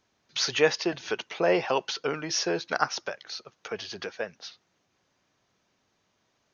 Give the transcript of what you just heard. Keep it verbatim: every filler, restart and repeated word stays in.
suggested that play helps only certain aspects of predator defense.